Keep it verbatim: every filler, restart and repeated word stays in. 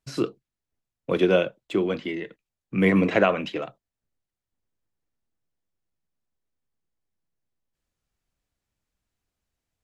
四，我觉得就问题没什么太大问题了。